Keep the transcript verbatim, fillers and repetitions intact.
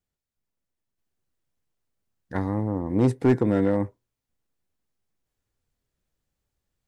Ah, me explica melhor.